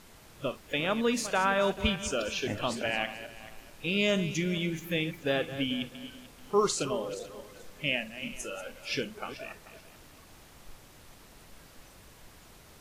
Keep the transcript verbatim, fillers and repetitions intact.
the family-style pizza should come back? And do you think that the personal pan pizza should come back?